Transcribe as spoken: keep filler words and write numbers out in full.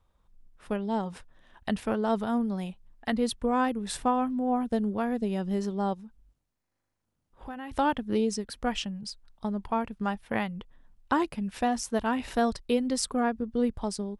For love, and for love only, and his bride was far more than worthy of his love. When I thought of these expressions on the part of my friend, I confess that I felt indescribably puzzled.